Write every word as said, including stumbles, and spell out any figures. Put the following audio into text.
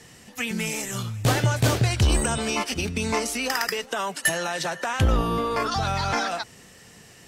Primeiro, vai mostrar o peitinho pra mim, empina esse rabetão, ela já tá louca.